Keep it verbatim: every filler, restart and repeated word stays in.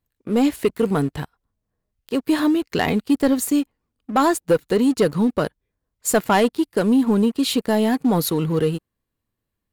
میں فکر مند تھا کیونکہ ہمیں کلائنٹ کی طرف سے بعض دفتری جگہوں پر صفائی کی کمی ہونے کی شکایات موصول ہو رہی۔